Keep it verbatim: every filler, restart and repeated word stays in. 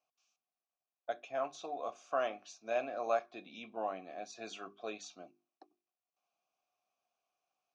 A council of Franks then elected Ebroin as his replacement.